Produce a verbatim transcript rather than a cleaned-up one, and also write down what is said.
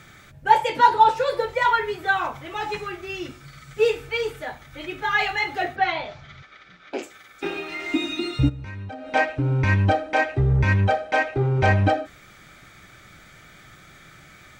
Bah c'est pas grand chose de bien reluisant, c'est moi qui vous le dis. Fils-fils, c'est du pareil au même que le père.